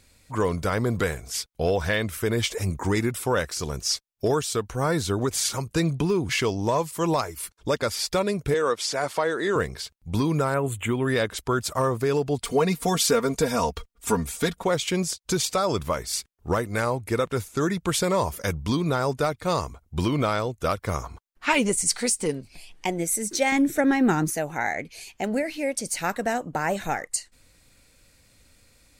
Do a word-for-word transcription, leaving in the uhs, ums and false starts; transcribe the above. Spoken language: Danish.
grown diamond bands, all hand-finished and graded for excellence. Or surprise her with something blue she'll love for life, like a stunning pair of sapphire earrings. Blue Nile's jewelry experts are available twenty-four seven to help, from fit questions to style advice. Right now, get up to thirty percent off at blue nile dot com. blue nile dot com. Hi, this is Kristen. And this is Jen from My Mom So Hard. And we're here to talk about By Heart.